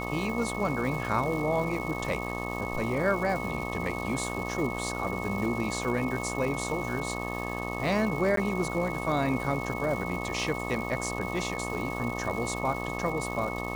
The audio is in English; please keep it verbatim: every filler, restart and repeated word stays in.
He was wondering how long it would take for Pierre Ravny to make useful troops out of the newly surrendered slave soldiers, and where he was going to find contragravity to shift them expeditiously from trouble spot to trouble spot.